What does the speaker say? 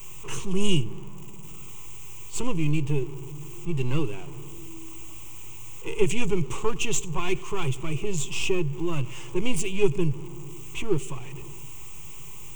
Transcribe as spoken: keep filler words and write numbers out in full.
clean. Some of you need to, need to know that. If you have been purchased by Christ, by his shed blood, that means that you have been purified.